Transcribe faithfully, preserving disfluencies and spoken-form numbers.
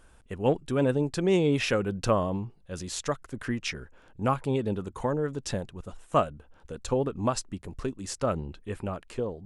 "It won't do anything to me," shouted Tom, as he struck the creature, knocking it into the corner of the tent with a thud that told it must be completely stunned, if not killed.